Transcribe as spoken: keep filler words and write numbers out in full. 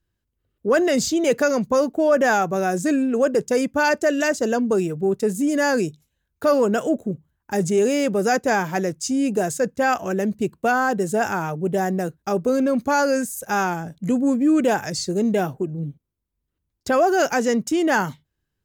Wannan shi ne karon farko da Brazil wadda ta yi fatan lashe lambar yabo ta zinare karo na uku a jere ba za ta halarci gasar ta Olympic ba da za a gudanar a birnin Paris a dubu biyu da ashirin da hudu. Tawagar Argentina